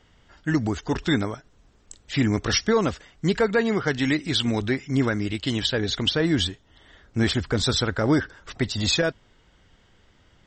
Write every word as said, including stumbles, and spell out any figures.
Любовь Куртынова. Фильмы про шпионов никогда не выходили из моды ни в Америке, ни в Советском Союзе. Но если в конце сороковых, в пятидесятых